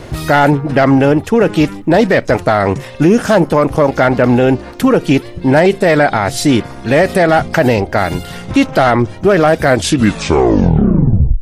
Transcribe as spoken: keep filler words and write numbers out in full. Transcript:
การดำเนินธุรกิจในแบบต่างๆหรือขั้นตอนของการดำเนินธุรกิจในแต่ละอาชีพและแต่ละแขนงการติดตามด้วยรายการชีวิตโชว์